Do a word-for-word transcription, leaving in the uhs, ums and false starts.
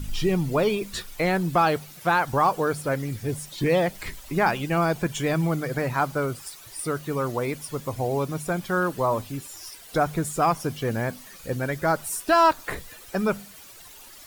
gym weight. And by fat bratwurst, I mean his chick. Yeah, you know, at the gym when they have those circular weights with the hole in the center, well, he stuck his sausage in it, and then it got stuck, and the